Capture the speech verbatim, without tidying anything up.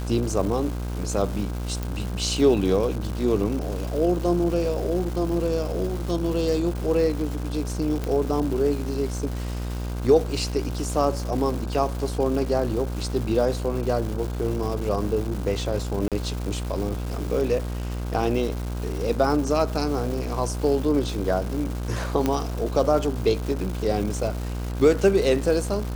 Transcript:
gittiğim zaman mesela bir, işte bir, bir şey oluyor, gidiyorum oradan oraya, oradan oraya, oradan oraya, yok oraya gözükeceksin, yok oradan buraya gideceksin, yok işte iki saat, aman iki hafta sonra gel, yok işte bir ay sonra gel, bir bakıyorum abi randevu beş ay sonra çıkmış falan filan böyle. Yani e, ben zaten hani hasta olduğum için geldim ama o kadar çok bekledim ki yani mesela böyle tabii enteresan.